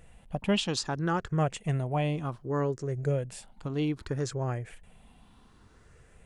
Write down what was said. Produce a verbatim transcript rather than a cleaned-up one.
Patricius had not much in the way of worldly goods to leave to his wife.